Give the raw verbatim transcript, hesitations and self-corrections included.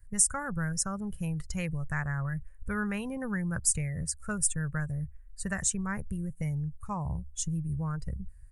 Miss Scarborough seldom came to table at that hour, but remained in a room upstairs, close to her brother, so that she might be within call should he be wanted.